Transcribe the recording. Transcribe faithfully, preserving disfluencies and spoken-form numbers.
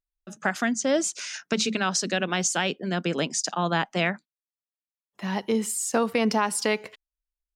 of preferences, but you can also go to my site and there'll be links to all that there. That is so fantastic.